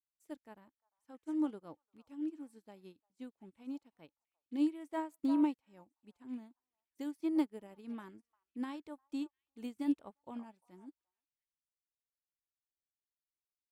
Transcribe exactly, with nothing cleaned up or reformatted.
सोरखारा सावथुन मुलुगाव बिथांनि रुजुजायै जिउ खुंथायनि थाखाय नैरोजा स्नि मायथाइयाव बिथांनो जौसिन नोगोरारि मान night of the legend of honour